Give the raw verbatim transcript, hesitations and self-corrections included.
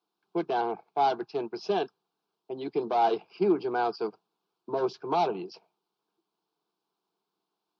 put down five or ten percent, and you can buy huge amounts of most commodities.